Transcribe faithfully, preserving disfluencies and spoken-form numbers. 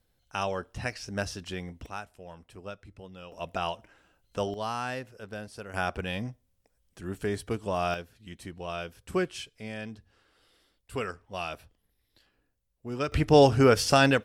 our text messaging platform to let people know about the live events that are happening through Facebook Live, YouTube Live, Twitch, and Twitter Live. We let people who have signed up